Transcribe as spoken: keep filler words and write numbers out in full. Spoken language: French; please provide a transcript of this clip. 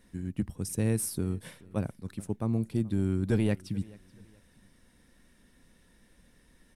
du, du process. Euh, voilà, donc il ne faut pas manquer de, de réactivité.